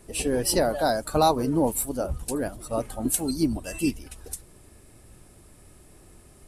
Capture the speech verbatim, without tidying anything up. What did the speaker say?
也是谢尔盖·克拉维诺夫的仆人和同父异母的弟弟。